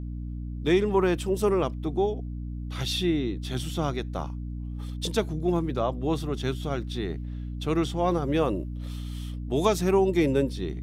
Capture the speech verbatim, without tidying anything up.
내일 모레 총선을 앞두고 다시 재수사하겠다. 진짜 궁금합니다. 무엇으로 재수사할지. 저를 소환하면 뭐가 새로운 게 있는지